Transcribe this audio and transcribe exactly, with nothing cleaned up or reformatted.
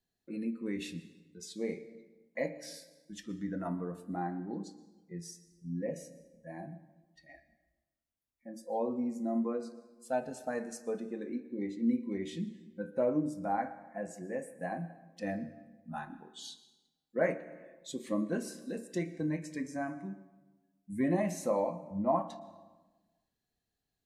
in equation this way. X, which could be the number of mangoes, is less than ten. Hence, all these numbers satisfy this particular equation. In equation, the Tarun's bag has less than ten mangoes. Right? So, from this, let's take the next example. Vinay saw not